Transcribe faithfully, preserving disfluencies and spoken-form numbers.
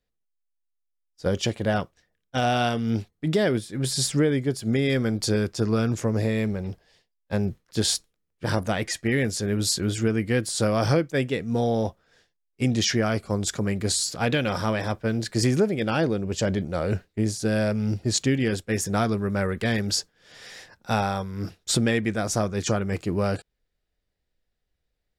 So check it out. Um, but yeah, it was it was just really good to meet him and to to learn from him and and just have that experience, and it was it was really good. So I hope they get more industry icons coming, because I don't know how it happened, because he's living in Ireland, which I didn't know. His um his studio is based in Ireland, Romero Games. Um, so maybe that's how they try to make it work.